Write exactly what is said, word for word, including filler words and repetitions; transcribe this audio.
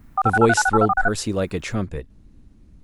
The voice thrilled Percy like a trumpet.